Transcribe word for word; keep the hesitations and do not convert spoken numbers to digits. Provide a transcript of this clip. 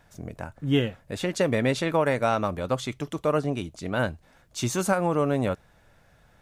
습니다. 예. 실제 매매 실거래가 막 몇 억씩 뚝뚝 떨어진 게 있지만 지수상으로는 여...